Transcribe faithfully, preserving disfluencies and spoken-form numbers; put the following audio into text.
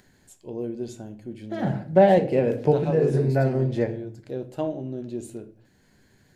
olabilir sanki ucunda. Ha, belki evet. Popülerizmden önce. Evet, tam onun öncesi.